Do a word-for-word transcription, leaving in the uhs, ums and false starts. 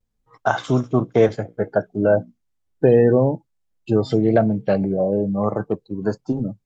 Azul turquesa, espectacular. Pero yo soy de la mentalidad de no repetir destino.